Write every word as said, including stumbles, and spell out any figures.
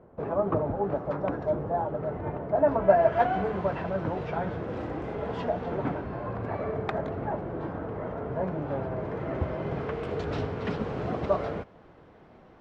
الحمام ده بقول لك مدخل ده على ده، فانا لما خدت منه بقى الحمام اللي هو مش عايزه مش لا طلعنا زي الضغط.